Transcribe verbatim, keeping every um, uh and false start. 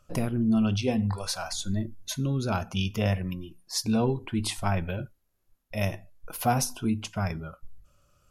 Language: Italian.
Nella terminologia anglosassone sono usati i termini "slow twitch fiber" e "fast twitch fiber".